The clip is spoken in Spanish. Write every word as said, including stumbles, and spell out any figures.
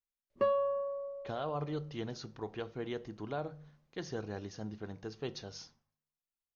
Cada barrio tiene su propia feria titular, que se realiza en diferentes fechas.